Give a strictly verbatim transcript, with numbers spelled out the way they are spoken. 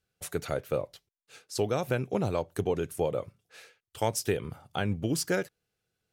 aufgeteilt wird. Sogar wenn unerlaubt gebuddelt wurde. Trotzdem, ein Bußgeld